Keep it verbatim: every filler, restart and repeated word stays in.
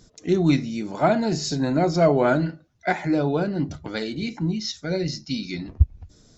I wid yebɣan ad ssnen aẓawan aḥlawan n teqbaylit n yisefrayztigen.